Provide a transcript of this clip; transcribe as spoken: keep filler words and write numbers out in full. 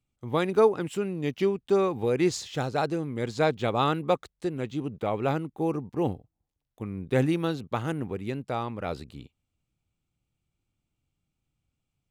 وۄں گوٚو، أمۍ سُنٛد نیٚچُو تہٕ وٲرِث شہزادٕ مرزا جوان بخت تہٕ نجیب الدولہ ہن کوٚر برٛونٛہہ کُن دہلی منٛز بَہن ؤرِین تام رازٕگی۔